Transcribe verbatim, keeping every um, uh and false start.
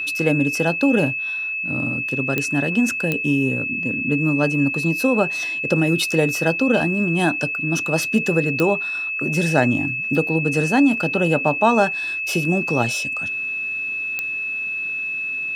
учителями литературы Кира Борисовна Рогинская и Людмила Владимировна Кузнецова. Это мои учителя литературы. Они меня так немножко воспитывали до дерзания, до клуба дерзания, в который я попала в седьмом классе.